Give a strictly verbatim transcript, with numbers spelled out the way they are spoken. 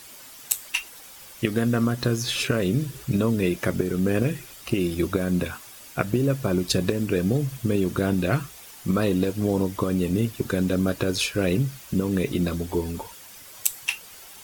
Uganda Martyrs Shrine nonge i kabedo mene ki Uganda. Abila pa lucaden remo me Uganda ma ileb mono gonye ni Uganda Martyrs Shrine nonge i Namugongo.